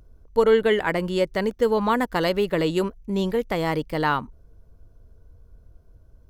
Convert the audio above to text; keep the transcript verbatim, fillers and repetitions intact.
பொருள்கள் அடங்கிய தனித்துவமான கலவைகளையும் நீங்கள் தயாரிக்கலாம்.